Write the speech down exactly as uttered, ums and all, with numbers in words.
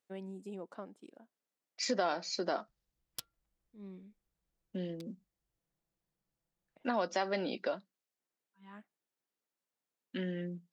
因为你已经有抗体了。是的，是的。嗯嗯，那我再问你一个。好呀。嗯，